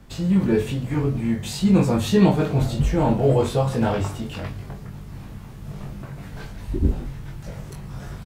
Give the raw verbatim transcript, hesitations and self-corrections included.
Psy ou la figure du psy dans un film en fait constitue un bon ressort scénaristique.